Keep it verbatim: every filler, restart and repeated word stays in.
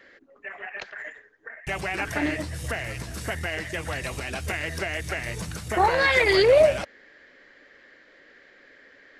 Póngale.